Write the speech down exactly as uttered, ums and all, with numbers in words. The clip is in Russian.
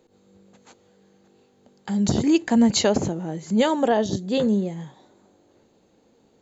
анжелика начесова с днем рождения